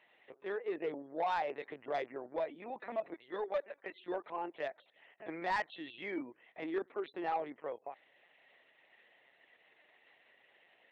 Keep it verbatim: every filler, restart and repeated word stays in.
If there is a why that could drive your what, you will come up with your what that fits your context and matches you and your personality profile.